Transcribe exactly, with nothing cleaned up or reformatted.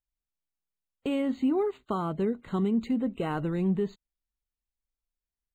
Is your father coming to the gathering this